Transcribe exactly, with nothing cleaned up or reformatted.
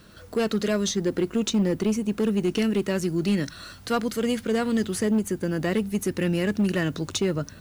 която трябваше да приключи на тридесет и първи декември тази година. Това потвърди в предаването Седмицата на Дарик вице-премиерът Миглена Плугчиева.